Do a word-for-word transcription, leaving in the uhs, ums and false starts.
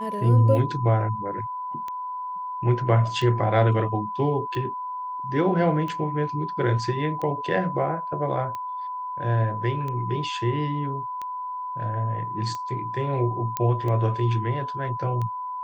Tem Caramba. muito bar agora. Muito bar que tinha parado, agora voltou, porque deu realmente um movimento muito grande. Você ia em qualquer bar, tava lá, é, bem, bem cheio. Eles têm, têm o, o ponto lá do atendimento, né? Então,